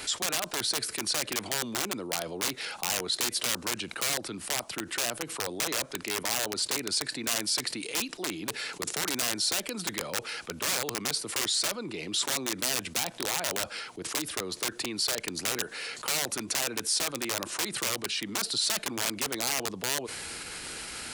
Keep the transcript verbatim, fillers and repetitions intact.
sweat out their sixth consecutive home win in the rivalry. Iowa State star Bridget Carlton fought through traffic for a layup that gave Iowa State a sixty-nine sixty-eight lead with forty-nine seconds to go. But Doyle, who missed the first seven games, swung the advantage back to Iowa with free throws thirteen seconds later. Carlton tied it at seventy on a free throw, but she missed a second one, giving Iowa the ball with